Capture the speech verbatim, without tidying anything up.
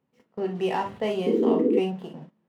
could be after years of drinking.